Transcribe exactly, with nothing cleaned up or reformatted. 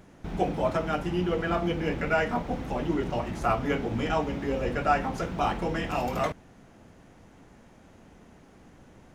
ผมขอทำงานที่นี่โดยไม่รับเงินเดือนก็ได้ครับผมขออยู่ต่ออีกสามเดือนผมไม่เอาเงินเดือนอะไรก็ได้ครับสักบาทก็ไม่เอาครับ